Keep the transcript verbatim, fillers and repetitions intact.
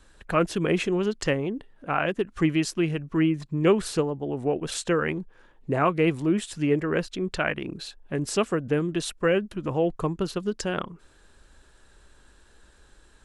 Consummation was attained. I, that previously had breathed no syllable of what was stirring, now gave loose to the interesting tidings, and suffered them to spread through the whole compass of the town.